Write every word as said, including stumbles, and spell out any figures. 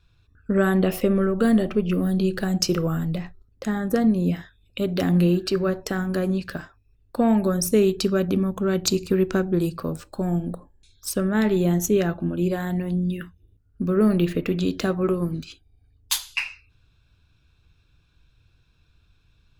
Rwanda ffe mu Luganda tugiwandiika nti Rwanda. Tanzania edda ng'eyitibwa Tanganyika. Congo nsi eyitibwa Democratic Republic of Congo. Somalia nsi ya ku muliraano nnyo. Burundi ffe tugiyita Burundi.